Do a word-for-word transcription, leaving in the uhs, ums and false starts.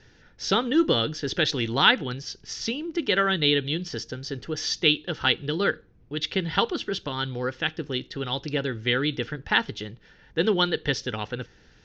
Some new bugs, especially live ones, seem to get our innate immune systems into a state of heightened alert, which can help us respond more effectively to an altogether very different pathogen than the one that pissed it off in the